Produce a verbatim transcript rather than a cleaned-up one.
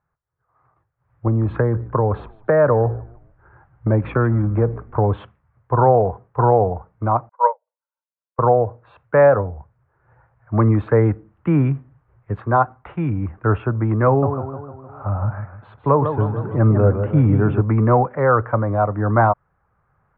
When you say prospero, make sure you get pros, pro, pro, not pro. Prospero. And when you say T, it's not T. There should be no uh, explosives in the T. There should be no air coming out of your mouth.